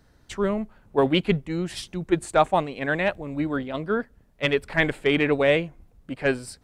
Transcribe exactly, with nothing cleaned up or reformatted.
room where we could do stupid stuff on the internet when we were younger, and it's kind of faded away because